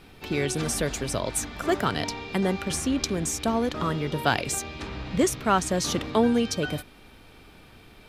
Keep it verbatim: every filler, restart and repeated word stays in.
appears in the search results, click on it, and then proceed to install it on your device. This process should only take a